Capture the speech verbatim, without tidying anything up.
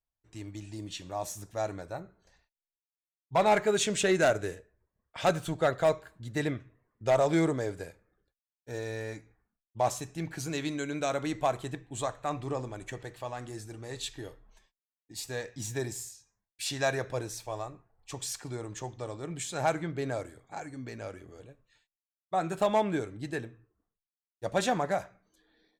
bildiğim için rahatsızlık vermeden. Bana arkadaşım şey derdi. Hadi Tuğkan kalk gidelim. Daralıyorum evde. Ee, bahsettiğim kızın evinin önünde arabayı park edip uzaktan duralım. Hani köpek falan gezdirmeye çıkıyor. İşte izleriz. Bir şeyler yaparız falan. Çok sıkılıyorum, çok daralıyorum. Düşünsene her gün beni arıyor. Her gün beni arıyor böyle. Ben de tamam diyorum, gidelim. Yapacağım aga.